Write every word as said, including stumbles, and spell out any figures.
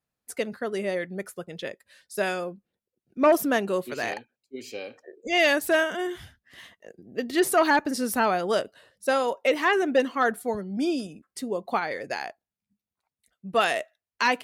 skin, curly haired, mixed looking chick. So most men go for Touché. that. Touché. Yeah, so uh, it just so happens just how I look. So it hasn't been hard for me to acquire that. But I